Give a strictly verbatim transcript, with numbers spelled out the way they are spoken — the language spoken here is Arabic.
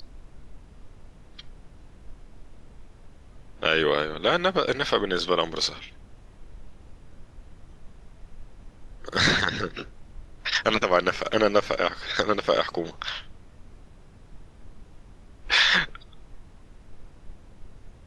ايوه ايوه، لا النفق النفق بالنسبه لي امر سهل. انا تبع النفق، انا نفق انا نفق حكومه.